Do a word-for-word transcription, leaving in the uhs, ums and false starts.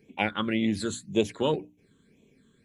I, I'm going to use this this quote.